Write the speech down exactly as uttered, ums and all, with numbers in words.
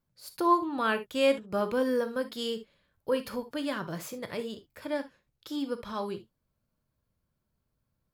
Stock market ꯕꯕꯜ ꯑꯃꯒꯤ ꯑꯣꯏꯊꯣꯛꯄ ꯌꯥꯕ ꯑꯁꯤꯅ ꯑꯩ ꯈꯔ ꯀꯤꯕ ꯐꯥꯎꯏ꯫